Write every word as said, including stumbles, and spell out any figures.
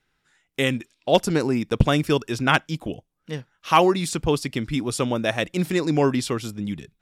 And ultimately, the playing field is not equal. Yeah. How are you supposed to compete with someone that had infinitely more resources than you did?